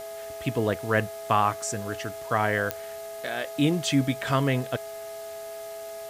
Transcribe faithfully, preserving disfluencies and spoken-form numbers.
people like Red Fox and Richard Pryor uh, into becoming a